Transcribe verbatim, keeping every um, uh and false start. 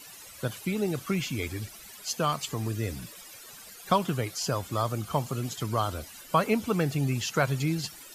that feeling appreciated starts from within. Cultivate self-love and confidence to RADA. By implementing these strategies,